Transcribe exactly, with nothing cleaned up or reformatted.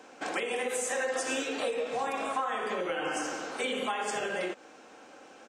Weight seventy-eight point five kilograms. eighty-five centimeters.